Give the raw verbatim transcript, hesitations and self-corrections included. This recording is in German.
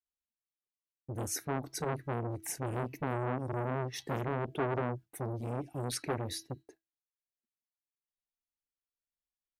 Das Flugzeug war mit zwei Gnal-Rollen-Sternmotoren von je ausgerüstet.